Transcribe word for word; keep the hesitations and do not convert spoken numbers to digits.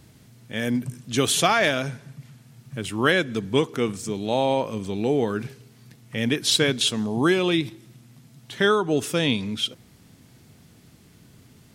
And Josiah has read the book of the law of the Lord, and it said some really terrible things